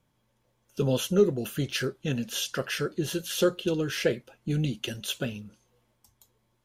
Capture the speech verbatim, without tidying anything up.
The most notable feature in its structure is its circular shape, unique in Spain.